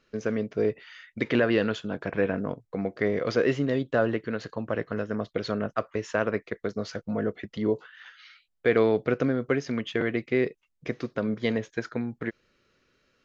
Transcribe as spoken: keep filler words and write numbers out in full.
pensamiento de, de que la vida no es una carrera, ¿no? Como que, o sea, es inevitable que uno se compare con las demás personas a pesar de que pues no sea como el objetivo, pero, pero también me parece muy chévere que, que tú también estés como